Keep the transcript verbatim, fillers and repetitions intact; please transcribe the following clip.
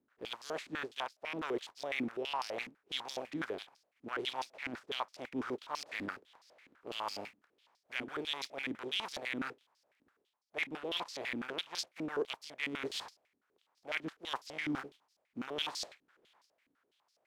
The horseman just then to explain why he won't do this, why he won't can stop people who come to him. Uh, that when they, when they believe in him, they belong to him, not just for a few days, not just for a few months,